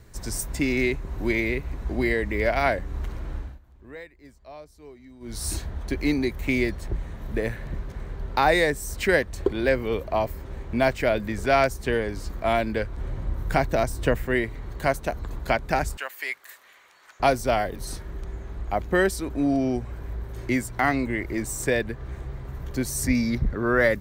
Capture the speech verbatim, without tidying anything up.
to stay where, where they are. Red is also used to indicate the highest threat level of natural disasters and catastrophic, catastrophic hazards. A person who is angry is said to see red.